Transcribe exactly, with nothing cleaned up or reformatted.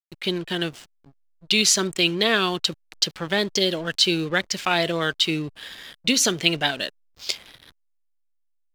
you can kind of do something now to to prevent it or to rectify it or to do something about it.